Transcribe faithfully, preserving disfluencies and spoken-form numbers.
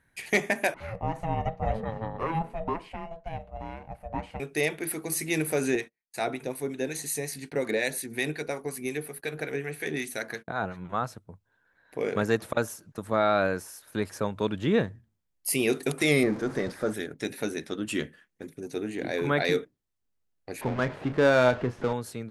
Uma semana depois. Aí eu fui baixando o tempo, né? Eu fui baixando. No tempo e fui conseguindo fazer, sabe? Então foi me dando esse senso de progresso, e vendo que eu tava conseguindo, eu fui ficando cada vez mais feliz, saca? Cara, massa, pô. Pô, Mas aí tu faz, tu faz flexão todo dia? sim, eu, eu tento, eu tento fazer, eu tento fazer todo dia. Tento fazer todo dia. E Aí eu, como é aí que, eu, pode como falar. é que fica a questão, assim,